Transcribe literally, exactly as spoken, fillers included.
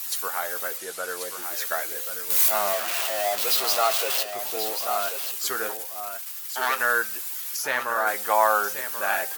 for hire might be a better way to describe it. Um, and this was not the typical uh, sort of honored samurai guard that